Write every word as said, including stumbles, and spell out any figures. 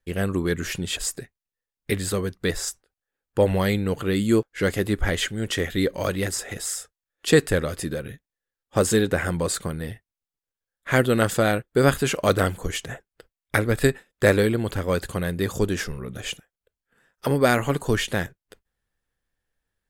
دقیقاً روبروش نشسته. الیزابت بست با موهای نقره‌ای و ژاکتی پشمی و چهره عاری از حس. چه اطلاعاتی داره؟ حاضر دهن باز کنه؟ هر دو نفر به وقتش آدم کشتند. البته دلایل متقاعد کننده خودشون رو داشتند. اما به هر حال کشتند.